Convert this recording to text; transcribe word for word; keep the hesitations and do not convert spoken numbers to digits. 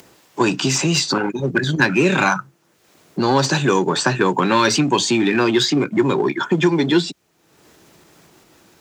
Oye, ¿qué es esto, amigo? Parece una guerra. No, estás loco, estás loco. No, es imposible. No, yo sí me, yo me voy. Yo, me, yo sí